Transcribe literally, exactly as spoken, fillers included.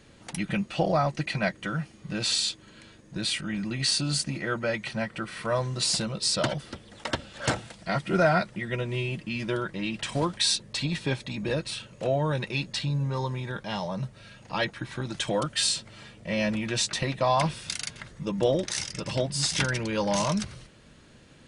You can pull out the connector. This, this releases the airbag connector from the sim itself. After that, you're going to need either a Torx T fifty bit or an eighteen millimeter Allen. I prefer the Torx. And you just take off the bolt that holds the steering wheel on.